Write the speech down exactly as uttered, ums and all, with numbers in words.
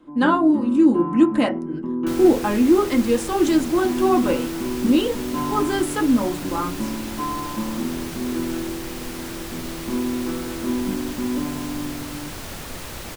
Now you, Blue Captain, who are you and your soldiers going to obey? Me or the sub-nosed ones?